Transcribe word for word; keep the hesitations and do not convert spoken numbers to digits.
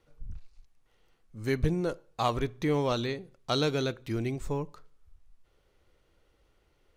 विभिन्न आवृत्तियों वाले अलग अलग ट्यूनिंग फोर्क,